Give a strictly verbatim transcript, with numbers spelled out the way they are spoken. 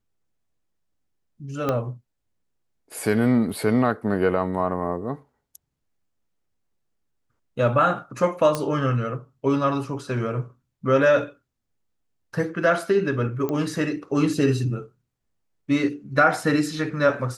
Güzel abi. Senin senin aklına gelen var mı abi? Ya ben çok fazla oyun oynuyorum. Oyunları da çok seviyorum. Böyle tek bir ders değil de böyle bir oyun seri oyun serisi gibi. Bir ders serisi şeklinde yapmak